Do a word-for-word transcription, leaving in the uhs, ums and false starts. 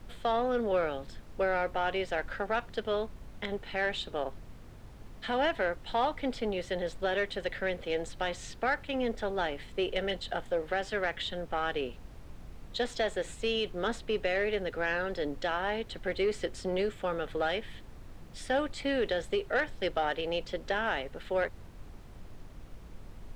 fallen world where our bodies are corruptible and perishable. However, Paul continues in his letter to the Corinthians by sparking into life the image of the resurrection body. Just as a seed must be buried in the ground and die to produce its new form of life, so too does the earthly body need to die before it